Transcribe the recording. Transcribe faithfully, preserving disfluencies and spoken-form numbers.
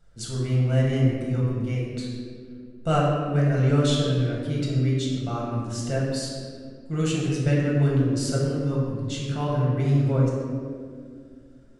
as were being led in at the open gate. But when Alyosha and Rakitin reached the bottom of the steps, Grushenka's bedroom window was suddenly opened, and she called in a ringing voice,